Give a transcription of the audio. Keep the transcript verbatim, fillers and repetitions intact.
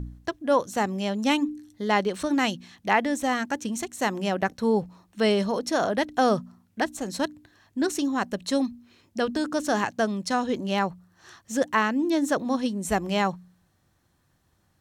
tốc độ giảm nghèo nhanh là địa phương này đã đưa ra các chính sách giảm nghèo đặc thù về hỗ trợ đất ở, đất sản xuất, nước sinh hoạt tập trung, đầu tư cơ sở hạ tầng cho huyện nghèo, dự án nhân rộng mô hình giảm nghèo.